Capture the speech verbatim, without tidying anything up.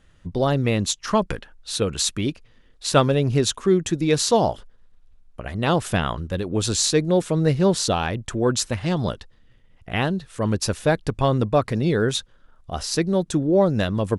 blind man's trumpet, so to speak, summoning his crew to the assault. But I now found that it was a signal from the hillside towards the hamlet, and, from its effect upon the buccaneers, a signal to warn them of a